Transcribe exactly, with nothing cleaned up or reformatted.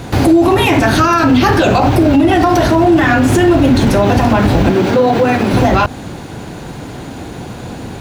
กูก็ไม่อยากจะข้ามถ้าเกิดว่ากูไม่ได้ต้องไปเข้าห้องน้ำซึ่งมันเป็นกิจวัตรประจำวันของมนุษย์โลกเว้ยมึงเข้าใจปะ